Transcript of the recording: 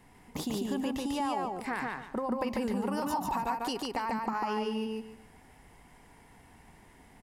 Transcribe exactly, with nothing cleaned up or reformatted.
ถี่ขึ้นไปเที่ยวรวมไปถึงเรื่องของภารกิจการไป